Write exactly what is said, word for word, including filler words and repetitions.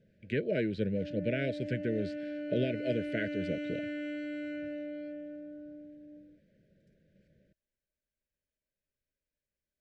get why he was emotional, but I also think there was a lot of other factors at play.